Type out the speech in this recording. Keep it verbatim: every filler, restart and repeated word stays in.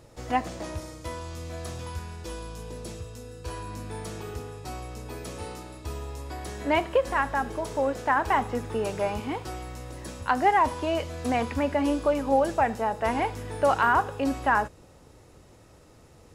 रख। नेट के साथ आपको फोर स्टार पैचेस दिए गए हैं। अगर आपके नेट में कहीं कोई होल पड़ जाता है तो आप इन स्टार